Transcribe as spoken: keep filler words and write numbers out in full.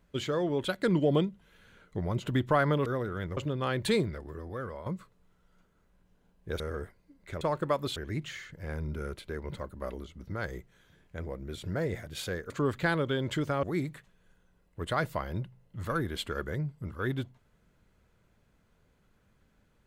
The show will second woman who wants to be prime minister earlier in two thousand nineteen that we're aware of. Yes, sir. We'll talk about the Leach, and uh, today we'll talk about Elizabeth May and what Miz May had to say of Canada in two thousand week, which I find very disturbing and very. Di